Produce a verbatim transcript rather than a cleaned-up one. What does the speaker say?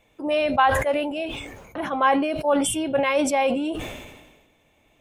में बात करेंगे। हमारे लिए पॉलिसी बनाई जाएगी